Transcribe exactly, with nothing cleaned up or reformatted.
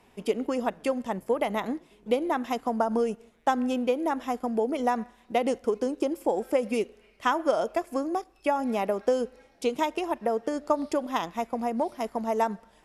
điều chỉnh quy hoạch chung thành phố Đà Nẵng đến năm hai không ba mươi, tầm nhìn đến năm hai không bốn lăm đã được Thủ tướng Chính phủ phê duyệt, tháo gỡ các vướng mắc cho nhà đầu tư, triển khai kế hoạch đầu tư công trung hạn hai không hai mốt đến hai không hai lăm.